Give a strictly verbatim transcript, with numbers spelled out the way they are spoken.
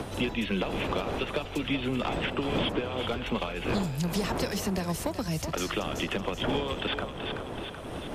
ihr diesen Lauf gab, das gab wohl diesen Anstoß der ganzen Reise. Wie habt ihr euch denn darauf vorbereitet? Also klar, die Temperatur, das kann, das kann